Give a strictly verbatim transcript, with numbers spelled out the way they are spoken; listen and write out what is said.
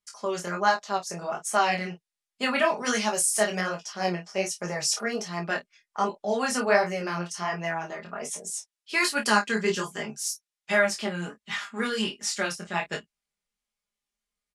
close their laptops and go outside. And, you know, we don't really have a set amount of time and place for their screen time, but I'm always aware of the amount of time they're on their devices. Here's what Doctor Vigil thinks. Parents can really stress the fact that